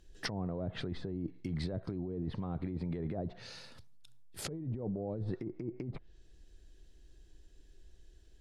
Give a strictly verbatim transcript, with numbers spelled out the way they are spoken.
trying to actually see exactly where this market is and get a gauge. Feeder job wise, it, it, it's